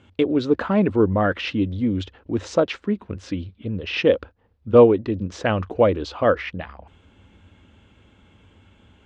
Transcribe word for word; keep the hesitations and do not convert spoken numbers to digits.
It was the kind of remark she had used with such frequency in the ship, though it didn't sound quite as harsh now.